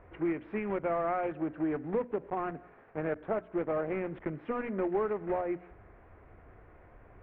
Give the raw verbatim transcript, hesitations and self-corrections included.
We have seen with our eyes, which we have looked upon and have touched with our hands concerning the word of life.